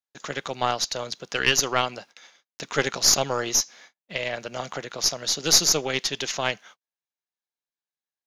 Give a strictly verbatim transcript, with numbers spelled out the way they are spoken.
the critical milestones, but there is around the, the critical summaries and the non-critical summaries. So this is a way to define